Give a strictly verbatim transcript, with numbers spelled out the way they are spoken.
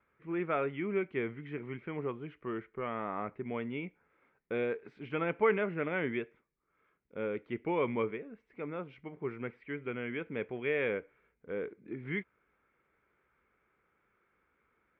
Play value, là, que vu que j'ai revu le film aujourd'hui, je peux, je peux en, en témoigner. Euh, je donnerais pas un neuf, je donnerais un huit. Euh, qui est pas euh, mauvais, c'est comme là. Je sais pas pourquoi je m'excuse de donner un huit, mais pour vrai, euh, euh, vu